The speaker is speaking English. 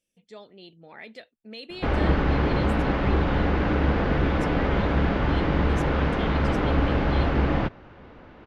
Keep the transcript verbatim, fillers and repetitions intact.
don't need more. I don't, maybe it does. Maybe it is to everyone. It's sort of like, you know, this content. I just think that, like,